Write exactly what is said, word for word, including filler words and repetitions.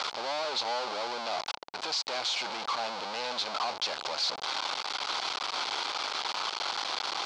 The law is all well enough, but this dastardly crime demands an object lesson.